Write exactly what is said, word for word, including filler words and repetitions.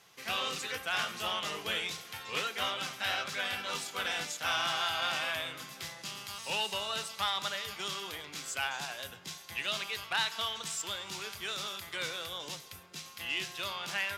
'Cause the good time's on our way. We're gonna have a grand old square dance time. Oh boys, promenade, go inside. You're gonna get back home and swing with your girl. You join hands.